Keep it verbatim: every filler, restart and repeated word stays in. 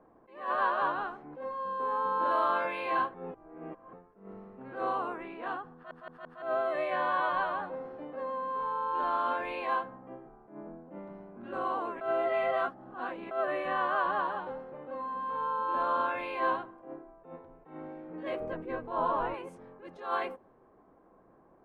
Gloria, Gloria, Gloria, Gloria, Gloria, Gloria. Lift up your voice with joy.